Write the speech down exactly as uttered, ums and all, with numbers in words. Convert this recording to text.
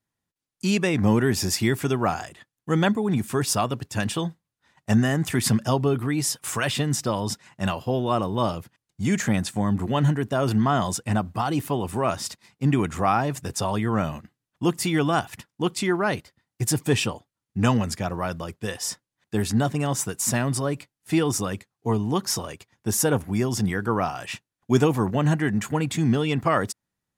eBay Motors is here for the ride. Remember when you first saw the potential? And then through some elbow grease, fresh installs, and a whole lot of love, you transformed one hundred thousand miles and a body full of rust into a drive that's all your own. Look to your left. Look to your right. It's official. No one's got a ride like this. There's nothing else that sounds like, feels like, or looks like the set of wheels in your garage. With over one hundred twenty-two million parts,